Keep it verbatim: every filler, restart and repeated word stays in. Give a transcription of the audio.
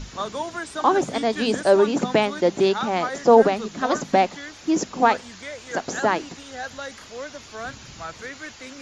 All his energy is already spent in the deckhand, so when he comes back, he's quite subsided.